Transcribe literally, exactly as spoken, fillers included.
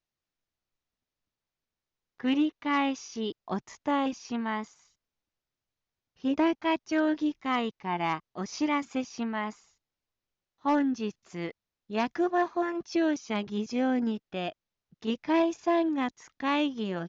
繰り返しお伝えします。日高町議会からお知らせします。本日、役場本庁舎議場にて、議会さんがつ会議を